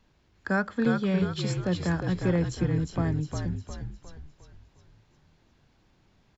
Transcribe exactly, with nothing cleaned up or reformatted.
Как влияет частота оперативной памяти?